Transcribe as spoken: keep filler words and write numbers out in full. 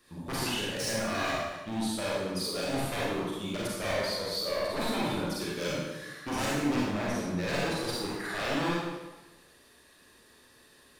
russische S N A-News bei uns oder Infrarot, die ganz klar aus, aus, aus Russland finanziert werden, die haben einen gemeinsamen Nerv, dass die Ukraine